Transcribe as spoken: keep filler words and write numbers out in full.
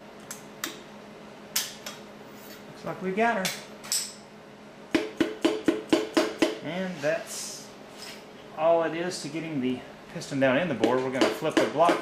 Looks like we got her. And that's all it is to getting the piston down in the bore. We're going to flip the block